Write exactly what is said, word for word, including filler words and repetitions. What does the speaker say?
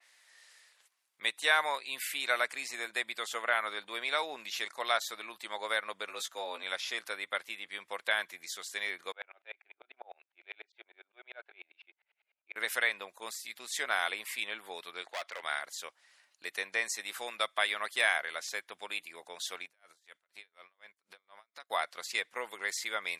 Mettiamo in fila la crisi del debito sovrano del duemilaundici e il collasso dell'ultimo governo Berlusconi, la scelta dei partiti più importanti di sostenere il governo tecnico di Monti, le elezioni del duemilatredici, il referendum costituzionale e infine il voto del quattro marzo. Le tendenze di fondo appaiono chiare, l'assetto politico consolidatosi a partire dal novantaquattro si è progressivamente